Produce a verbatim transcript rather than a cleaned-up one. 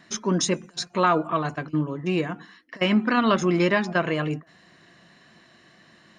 conceptes clau a la tecnologia que empren les ulleres de realitat.